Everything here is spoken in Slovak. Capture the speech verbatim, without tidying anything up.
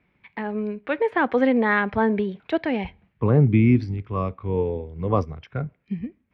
Um, poďme sa pozrieť na Plan B. Čo to je? Plan B vznikla ako nová značka. Uh-huh.